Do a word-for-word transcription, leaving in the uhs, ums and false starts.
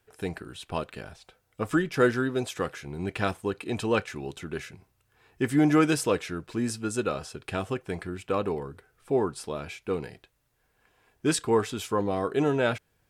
Thinkers Podcast, a free treasury of instruction in the Catholic intellectual tradition. If you enjoy this lecture, please visit us at catholicthinkers.org forward slash donate. This course is from our international